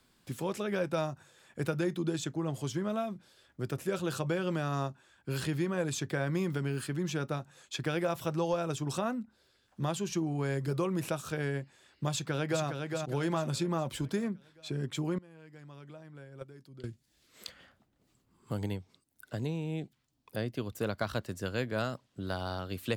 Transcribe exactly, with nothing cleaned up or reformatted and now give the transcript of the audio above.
תפרוץ רגע את ה, את ה-day to day שכולם חושבים עליו, ותצליח לחבר מהרכיבים האלה שקיימים, ומרכיבים שאתה, שכרגע אף אחד לא רואה על השולחן, משהו שהוא גדול מסך מה שכרגע, שכרגע רואים האנשים הפשוטים, שקשורים רגע עם הרגליים ל-day to day. מגניב. אני הייתי רוצה לקחת את זה רגע לרפלקציה